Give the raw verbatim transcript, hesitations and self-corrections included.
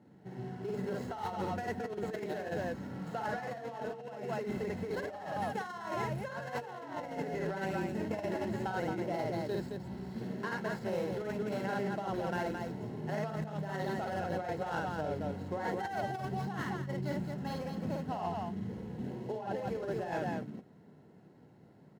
He's the star of visualization. Direct everyone always seems to keep it up. It rains again and sunny again. It's just atmosphere, drinking, having fun with mates. And everyone comes down and just having a great time, so great. Was there one track that just made it kick off? Oh, I think it was um,